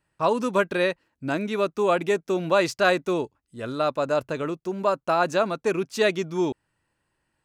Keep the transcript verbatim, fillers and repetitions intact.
ಹೌದು ಭಟ್ರೇ, ನಂಗಿವತ್ತು ಅಡ್ಗೆ ತುಂಬಾ ಇಷ್ಟ ಆಯ್ತು. ಎಲ್ಲಾ ಪದಾರ್ಥಗಳು ತುಂಬಾ ತಾಜಾ ಮತ್ತೆ ರುಚ್ಯಾಗಿದ್ವು.